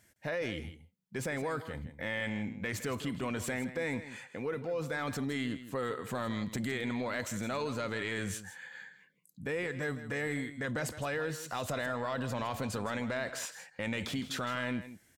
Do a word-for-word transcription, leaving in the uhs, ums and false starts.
hey, this ain't working, and they still keep doing the same thing. And what it boils down to me for from to get into more X's and O's of it is they they they their best players outside of Aaron Rodgers on offensive running backs, and they keep trying